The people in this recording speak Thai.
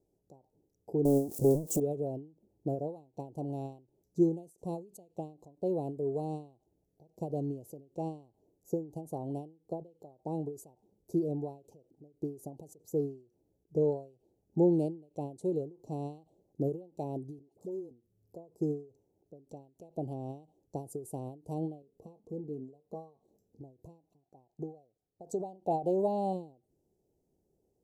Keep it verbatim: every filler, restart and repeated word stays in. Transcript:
กับคุณหงเฉียเหรินในระหว่างการทำงานอยู่ในสภาวิจัยกลางของไต้หวันหรือว่า Academia Sinica ซึ่งทั้งสองนั้นก็ได้ก่อตั้งบริษัท ที เอ็ม วาย Tech ในปี สองพันสิบสี่ โดยมุ่งเน้นในการช่วยเหลือลูกค้าในเรื่องการยิงคลื่นก็คือเป็นการแก้ปัญหาการสื่อสารทั้งในภาคพื้นดินแล้วก็ในภาคอากาศด้วยปัจจุบันกล่าวได้ว่า